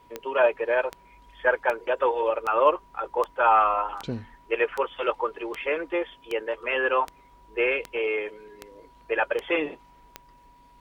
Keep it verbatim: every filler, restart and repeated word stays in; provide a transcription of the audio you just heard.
aventura de querer ser candidato a gobernador a costa sí. del esfuerzo de los contribuyentes y en desmedro de, eh, de la presencia